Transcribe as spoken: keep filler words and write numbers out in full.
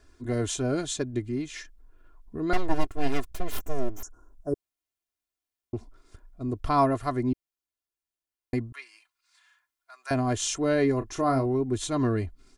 "Go, sir," said De Guiche. "Remember that we have two steeds, and the power of having you may be, and then I swear your trial will be summary.